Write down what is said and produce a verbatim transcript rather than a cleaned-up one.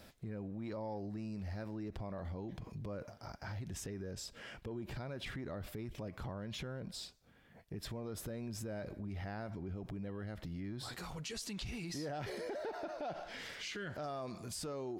you know, we all lean heavily upon our hope, but I, I hate to say this, but we kind of treat our faith like car insurance. It's one of those things that we have, but we hope we never have to use. Like, oh, just in case. Yeah. Sure. Um, so